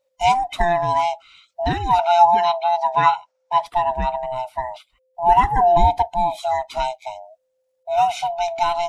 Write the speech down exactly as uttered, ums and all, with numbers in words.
internally, any idea we didn't do the right, let's put a vitamin A first. Whatever lead the boost you're taking, you should be getting